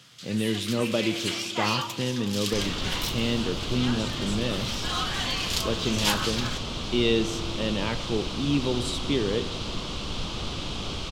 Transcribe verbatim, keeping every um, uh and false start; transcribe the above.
and there's nobody to stop them and nobody to tend or clean up the mess, what can happen is an actual evil spirit